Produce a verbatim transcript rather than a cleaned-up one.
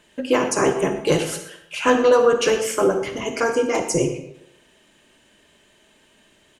datblygiadau gan gyrff rhynglywodraethol y Cenhedloedd Unedig.